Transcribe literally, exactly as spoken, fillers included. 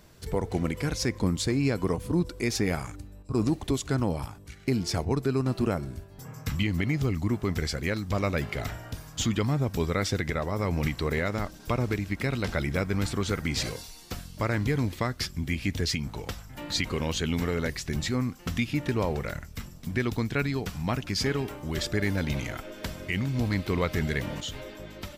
por comunicarse con C I Agrofruit S A Productos Canoa, el sabor de lo natural. Bienvenido al Grupo Empresarial Balalaika. Su llamada podrá ser grabada o monitoreada para verificar la calidad de nuestro servicio. Para enviar un fax, digite cinco. Si conoce el número de la extensión, digítelo ahora. De lo contrario, marque cero o espere en la línea. En un momento lo atenderemos.